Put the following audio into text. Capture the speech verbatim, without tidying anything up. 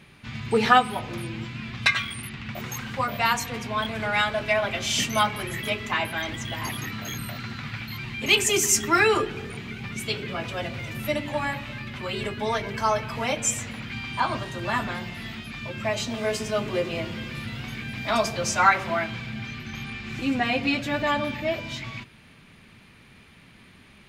We have what we need. Poor bastard's wandering around up there like a schmuck with his dick tied behind his back. He thinks he's screwed. He's thinking, do I join up with the Finicorp? Do I eat a bullet and call it quits? Hell of a dilemma. Oppression versus oblivion. I almost feel sorry for him. You may be a drug-addled bitch,